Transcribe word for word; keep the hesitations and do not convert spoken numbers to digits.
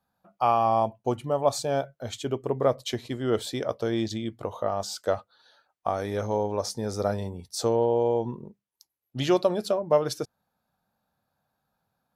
A pojďme vlastně ještě doprobrat Čechy v U F C, a to je Jiří Procházka a jeho vlastně zranění. Co... Víš o tom něco? Bavili jste?